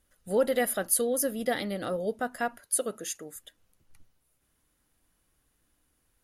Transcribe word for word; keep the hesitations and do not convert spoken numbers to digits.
wurde der Franzose wieder in den Europacup zurückgestuft.